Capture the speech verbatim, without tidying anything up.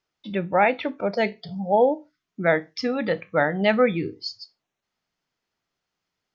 to the right to protect the whole were two that were never used.